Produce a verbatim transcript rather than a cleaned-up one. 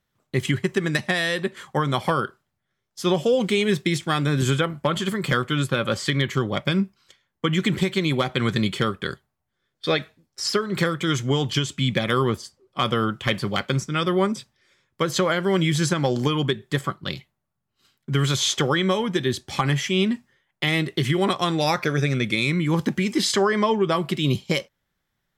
if you hit them in the head or in the heart. So the whole game is based around that. There's a bunch of different characters that have a signature weapon, but you can pick any weapon with any character. So like certain characters will just be better with other types of weapons than other ones. But so everyone uses them a little bit differently. There's a story mode that is punishing. And if you want to unlock everything in the game, you have to beat the story mode without getting hit.